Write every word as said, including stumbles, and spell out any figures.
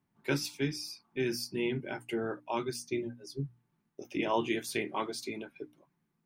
Gusphase is named after Augustinism, the theology of Saint Augustine of Hippo.